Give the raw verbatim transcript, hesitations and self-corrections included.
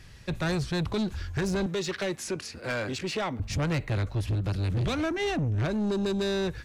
انت عايز شيء الكل هز الباجي قايد السبسي. آه. مش مش يعمل. ايش معناها كراكوس بالبرلمان؟ البرلمان